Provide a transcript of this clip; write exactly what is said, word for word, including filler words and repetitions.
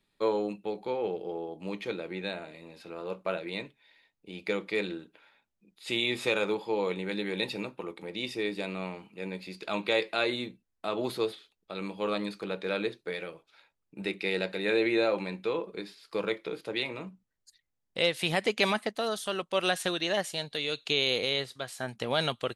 O un poco o o mucho la vida en El Salvador para bien, y creo que el sí se redujo el nivel de violencia, ¿no? Por lo que me dices, ya no ya no existe, aunque hay hay abusos, a lo mejor daños colaterales, pero de que la calidad de vida aumentó, es correcto, está bien, ¿no? Eh, fíjate que más que todo, solo por la seguridad, siento yo que es bastante bueno,